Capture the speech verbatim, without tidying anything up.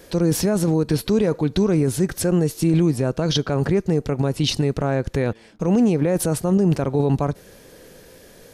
которые связывают история, культура, язык, ценности и люди, а также конкретные прагматичные проекты. Румыния является основным торговым партнером